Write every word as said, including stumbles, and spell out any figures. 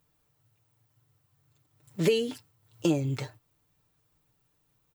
The end.